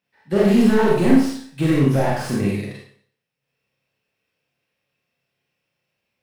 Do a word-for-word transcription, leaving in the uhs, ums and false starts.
that he's not against getting vaccinated.